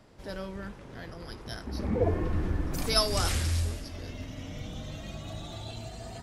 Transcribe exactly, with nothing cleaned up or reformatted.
that over. I don't like that. So. They all left.